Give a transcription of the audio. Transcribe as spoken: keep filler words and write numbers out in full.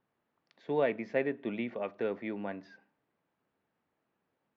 so I decided to leave after a few months